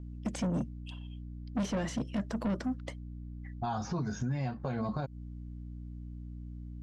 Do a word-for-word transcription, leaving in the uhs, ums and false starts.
うちにビシバシやっとこうと思って。ああ、そうですね。やっぱり若い